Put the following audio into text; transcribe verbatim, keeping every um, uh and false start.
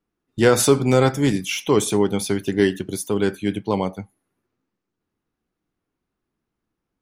Я особенно рад видеть, что сегодня в Совете Гаити представляют ее дипломаты.